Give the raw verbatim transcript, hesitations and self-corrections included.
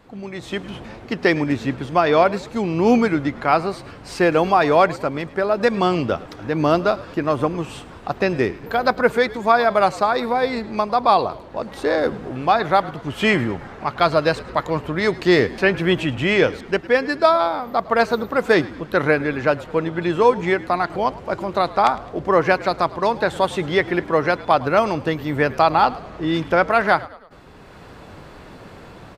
Com municípios que têm municípios maiores, que o número de casas serão maiores também pela demanda, a demanda que nós vamos atender. Cada prefeito vai abraçar e vai mandar bala. Pode ser o mais rápido possível. Uma casa dessa para construir o quê? cento e vinte dias? Depende da, da pressa do prefeito. O terreno ele já disponibilizou, o dinheiro está na conta, vai contratar, o projeto já está pronto, é só seguir aquele projeto padrão, não tem que inventar nada, e então é para já.